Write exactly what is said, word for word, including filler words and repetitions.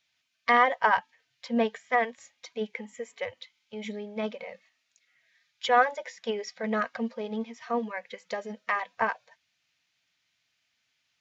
Add up, to make sense, to be consistent, usually negative. John's excuse for not completing his homework just doesn't add up.